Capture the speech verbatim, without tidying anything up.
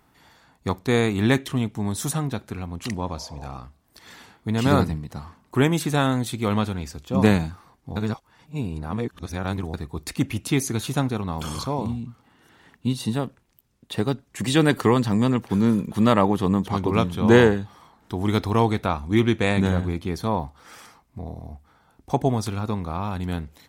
역대 일렉트로닉 부문 수상작들을 한번 쭉 모아봤습니다. 왜냐하면 됩니다. 그래미 시상식이 얼마 전에 있었죠. 네. 뭐, 이 남의 것에라는 됐고 특히 비티에스가 시상자로 나오면서 이, 이 진짜 제가 죽기 전에 그런 장면을 보는구나라고 저는 정말 놀랍죠. 네. 또 우리가 돌아오겠다, we'll be back이라고 네. 얘기해서 뭐 퍼포먼스를 하던가 아니면